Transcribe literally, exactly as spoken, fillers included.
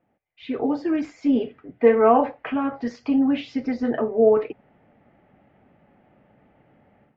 She also received the Ralph Clark Distinguished Citizen Award